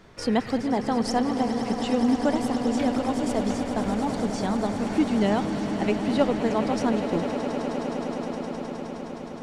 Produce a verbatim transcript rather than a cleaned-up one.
Ce mercredi matin au Salon de l'Agriculture, Nicolas Sarkozy a commencé sa visite par un entretien d'un peu plus d'une heure avec plusieurs représentants syndicaux.